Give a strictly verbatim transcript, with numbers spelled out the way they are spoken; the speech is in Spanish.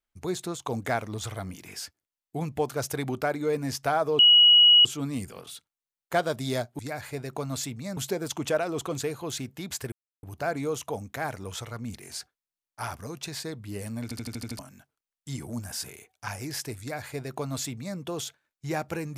Impuestos con Carlos Ramírez, un podcast tributario en Estados Unidos. Cada día, un viaje de conocimiento. Usted escuchará los consejos y tips tributarios con Carlos Ramírez. Abróchese bien el cinturón y únase a este viaje de conocimientos y aprendizaje.